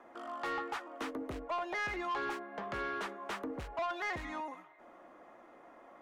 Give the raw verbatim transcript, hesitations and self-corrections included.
Only you, only you.